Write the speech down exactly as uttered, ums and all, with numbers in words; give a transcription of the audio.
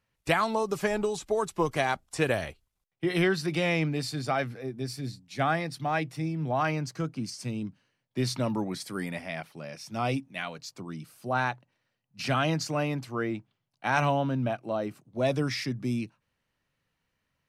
Download the FanDuel Sportsbook app today. Here's the game. This is I've this is Giants my team, Lions Cookie's team. This number was three and a half last night. Now it's three flat. Giants laying three at home in MetLife. Weather should be